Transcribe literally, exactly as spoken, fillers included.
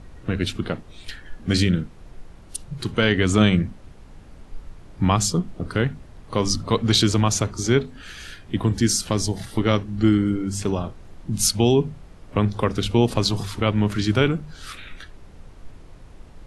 Como é que eu te explicar? Imagina, tu pegas em massa, ok? Deixas a massa a cozer e quando isso fazes um refogado de, sei lá, de cebola. Pronto, cortas a cebola, fazes um refogado numa frigideira.